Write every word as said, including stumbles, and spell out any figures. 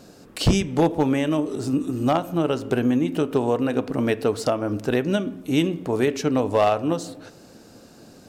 ki bo pomenil znatno razbremenitev tovornega prometa v samem Trebnjem in povečano varnost